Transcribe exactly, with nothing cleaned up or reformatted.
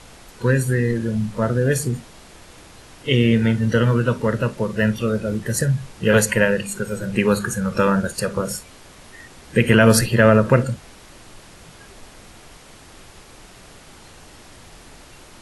después de, de un par de veces, eh, me intentaron abrir la puerta por dentro de la habitación. Ya ves que era de las casas antiguas que se notaban las chapas de qué lado se giraba la puerta.